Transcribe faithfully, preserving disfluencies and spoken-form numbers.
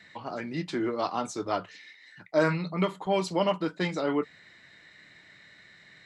I need to uh, answer that. Um, and of course, one of the things I would